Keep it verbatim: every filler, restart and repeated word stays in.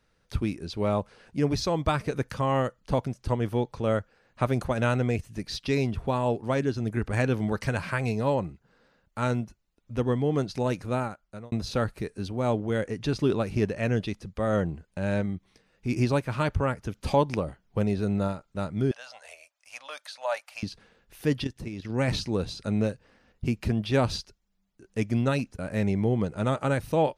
tweet as well. You know, we saw him back at the car talking to Tommy Voeckler, having quite an animated exchange while riders in the group ahead of him were kind of hanging on. And there were moments like that, and on the circuit as well, where it just looked like he had energy to burn. Um, he, he's like a hyperactive toddler when he's in that, that mood, isn't he? He looks like he's fidgety, he's restless, and that he can just ignite at any moment. And I and I thought